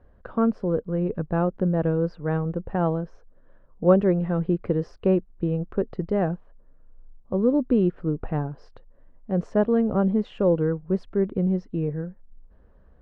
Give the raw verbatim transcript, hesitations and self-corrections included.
consolately about the meadows round the palace, wondering how he could escape being put to death, a little bee flew past, and settling on his shoulder whispered in his ear,